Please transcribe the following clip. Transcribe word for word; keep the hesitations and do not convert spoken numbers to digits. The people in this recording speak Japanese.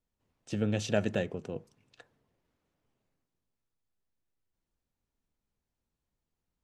自分が調べたいこと。